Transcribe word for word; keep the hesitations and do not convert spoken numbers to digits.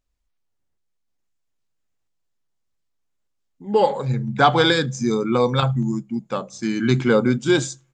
Bon, d'après les dires, l'homme la plus redoutable, c'est l'éclair de Zeus.